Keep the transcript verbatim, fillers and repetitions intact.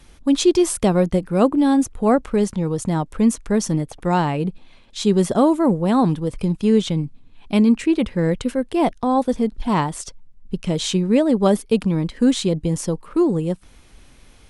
When she discovered that Grognon's poor prisoner was now Prince Percinet's bride, she was overwhelmed with confusion and entreated her to forget all that had passed, because she really was ignorant who she had been so cruelly afflicted.